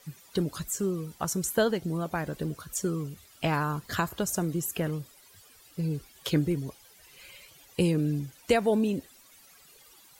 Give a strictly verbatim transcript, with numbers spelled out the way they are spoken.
demokratiet, og som stadigvæk modarbejder demokratiet, er kræfter, som vi skal øh, kæmpe imod. Øhm, der hvor min